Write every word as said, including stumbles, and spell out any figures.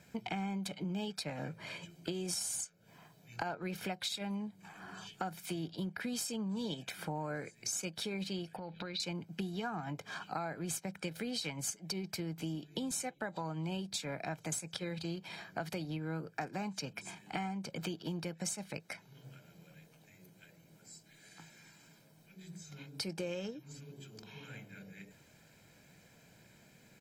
and NATO is a reflection of the increasing need for security cooperation beyond our respective regions due to the inseparable nature of the security of the Euro-Atlantic and the Indo-Pacific. Today,